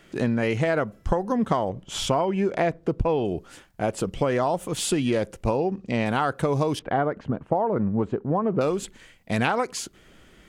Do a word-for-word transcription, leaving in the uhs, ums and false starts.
and they had a program called Saw You at the Pole. That's a playoff of See You at the Pole, and our co-host Alex McFarland was at one of those. And Alex,